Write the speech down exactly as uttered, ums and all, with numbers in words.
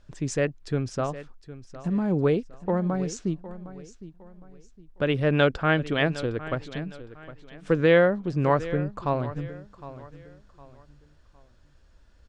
He said to himself, "Am I awake or am I asleep?" But he had no time to answer the question, for there was North Wind calling him.